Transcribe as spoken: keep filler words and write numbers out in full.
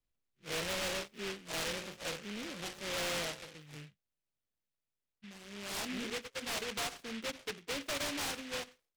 बोलने वाले की बारे में पढ़ती नहीं बुक वगैरह या कुछ भी नहीं यार, मुझे तो तुम्हारी बात सुन के खुद को शर्म आ रही है।